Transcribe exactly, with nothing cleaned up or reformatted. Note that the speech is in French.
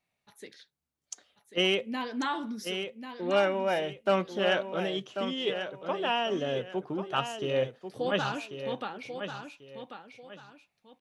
article. Et, Narre-nous ça. Et, Narre, ouais, ouais, ouais. Donc, euh, ouais, on a écrit donc, euh, pas mal, euh, beaucoup, parce que... Trois pages, trois pages, trois pages, trois pages, trois pages.